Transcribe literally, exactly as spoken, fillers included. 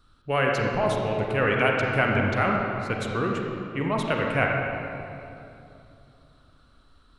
Why, it's impossible to carry that to Camden Town, said Scrooge. You must have a cab.